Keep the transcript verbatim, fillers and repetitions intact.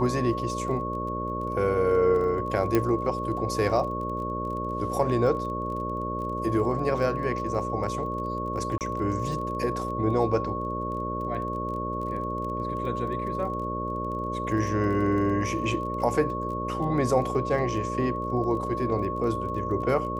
poser les questions euh, qu'un développeur te conseillera, de prendre les notes et de revenir vers lui avec les informations, parce que tu peux vite être mené en bateau. Ouais, ok. Parce que tu l'as déjà vécu ça ? Parce que je... J'ai, j'ai, en fait, tous mes entretiens que j'ai faits pour recruter dans des postes de développeurs,